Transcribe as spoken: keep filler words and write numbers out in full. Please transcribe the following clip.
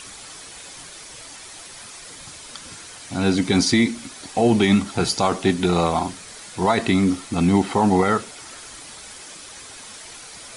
And as you can see, Odin has started uh, writing the new firmware